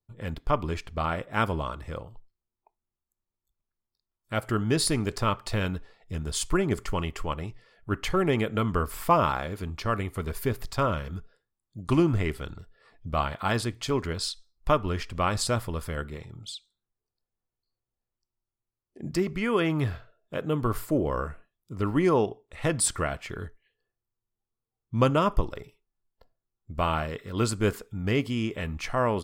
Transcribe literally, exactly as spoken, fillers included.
and published by Avalon Hill. After missing the top ten in the spring of twenty twenty, returning at number five and charting for the fifth time, Gloomhaven by Isaac Childress, published by Cephalofair Games. Debuting at number four, the real head-scratcher, Monopoly by Elizabeth Magee and Charles